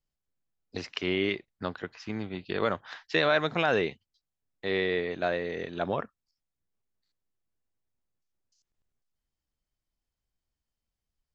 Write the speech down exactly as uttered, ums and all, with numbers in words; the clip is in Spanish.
Es que no creo que signifique. Bueno, sí, va a irme con la D. Eh, la del amor.